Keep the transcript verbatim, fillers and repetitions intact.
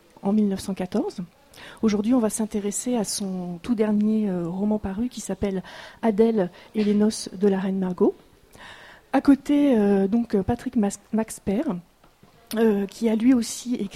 en mille neuf cent quatorze. Aujourd'hui, on va s'intéresser à son tout dernier euh, roman paru qui s'appelle « Adèle et les noces de la reine Margot ». À côté, euh, donc Patrick Mas- Maxper, euh, qui a lui aussi écrit